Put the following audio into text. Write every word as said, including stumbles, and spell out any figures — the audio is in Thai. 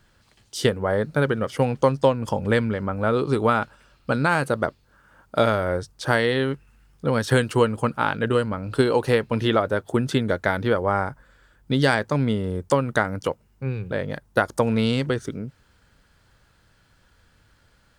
เขียนไว้น่าจะเป็นแบบช่วงต้นๆของเล่มเลยมั้งแล้วรู้สึกว่ามันน่าจะแบบเอ่อใช้เรียกว่าเชิญชวนคนอ่านได้ด้วยมั้งคือโอเคบางทีเราอาจจะคุ้นชินกับการที่แบบว่านิยายต้องมีต้นกลางจบอะไรอย่างเงี้ยจากตรงนี้ไปถึง